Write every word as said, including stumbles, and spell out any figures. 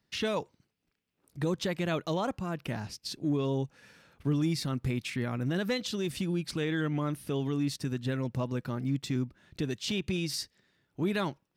show. Go check it out. A lot of podcasts will release on Patreon, and then eventually a few weeks later, a month, they'll release to the general public on YouTube, to the cheapies. We don't.